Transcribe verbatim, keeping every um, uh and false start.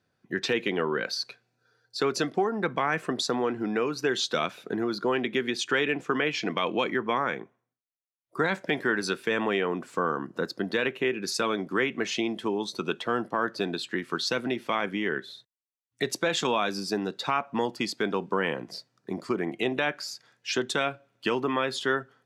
You're taking a risk. So it's important to buy from someone who knows their stuff and who is going to give you straight information about what you're buying. Graf Pinkert is a family-owned firm that's been dedicated to selling great machine tools to the turn parts industry for seventy-five years. It specializes in the top multi-spindle brands, including Index, Schutte, Gildemeister,